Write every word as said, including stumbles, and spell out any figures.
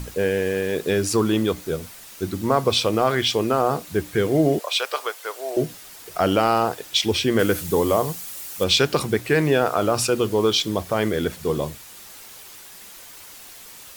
זולים יותר. לדוגמה, בשנה הראשונה בפרו, השטח בפרו עלה שלושים אלף דולר, והשטח בקניה עלה סדר גודל של מאתיים אלף דולר.